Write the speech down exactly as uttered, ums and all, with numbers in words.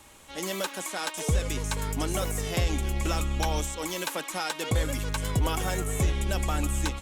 And you make a start to sebi. My nuts hang, black balls, on you if I tie the berry. My hands sit, na bansi.